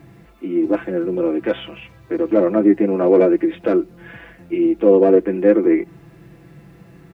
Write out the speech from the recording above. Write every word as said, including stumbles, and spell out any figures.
y bajen el número de casos. Pero claro, nadie tiene una bola de cristal y todo va a depender de